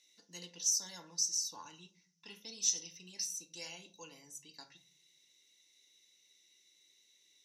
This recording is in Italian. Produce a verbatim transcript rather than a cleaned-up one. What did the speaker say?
delle persone omosessuali preferisce definirsi gay o lesbica piuttosto